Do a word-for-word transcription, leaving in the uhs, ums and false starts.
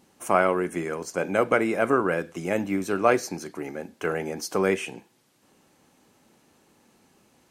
File reveals that nobody ever read the end-user license agreement during installation.